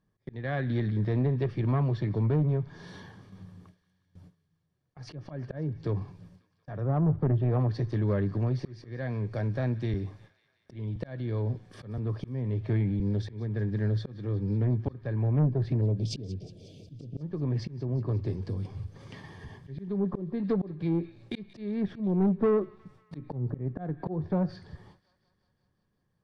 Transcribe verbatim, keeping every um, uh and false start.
general y el intendente firmamos el convenio. Hacía falta esto. Tardamos, pero llegamos a este lugar. Y como dice ese gran cantante trinitario Fernando Jiménez, que hoy no se encuentra entre nosotros, no importa el momento, sino lo que siento. Y te prometo que me siento muy contento hoy. Me siento muy contento porque este es un momento de concretar cosas